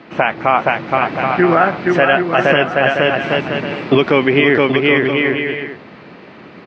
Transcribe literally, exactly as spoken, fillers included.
Fat cock, fat cock, fat cock. Do what? Do what? I said, I said, I said, I said, look over here, look over here, here.